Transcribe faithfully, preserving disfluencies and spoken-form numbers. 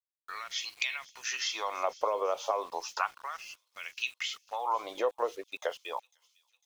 La cinquena posició en la prova de salt d'obstacles per equips fou la millor classificació.